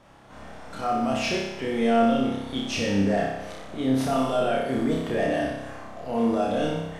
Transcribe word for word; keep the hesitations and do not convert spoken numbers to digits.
Karmaşık dünyanın içinde insanlara ümit veren, onların